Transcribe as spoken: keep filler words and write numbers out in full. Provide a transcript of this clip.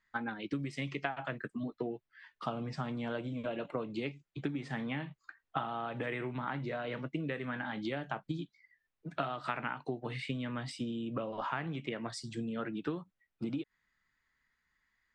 Nah, itu biasanya kita akan ketemu tuh. Kalau misalnya lagi nggak ada project, itu biasanya uh, dari rumah aja. Yang penting dari mana aja, tapi uh, karena aku posisinya masih bawahan gitu ya, masih junior gitu, jadi